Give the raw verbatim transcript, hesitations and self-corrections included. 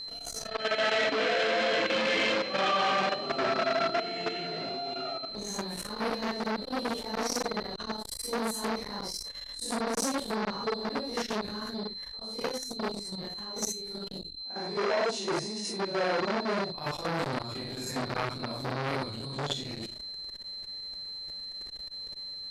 Auch heute noch gibt es in Aachen auf Neuland unterschiedlich.